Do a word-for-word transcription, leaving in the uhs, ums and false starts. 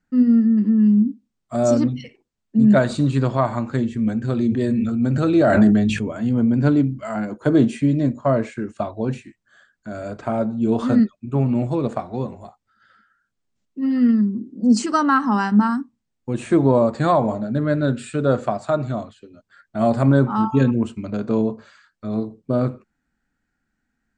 嗯嗯嗯，其呃，实你你感嗯兴趣的话，还可以去蒙特利边、呃蒙特利尔那边去玩，因为蒙特利尔魁北区那块儿是法国区，呃，它有很嗯浓重浓厚的法国文化。嗯，你去过吗？好玩吗？我去过，挺好玩的，那边的吃的法餐挺好吃的，然后他们的古建哦筑什么的都，呃呃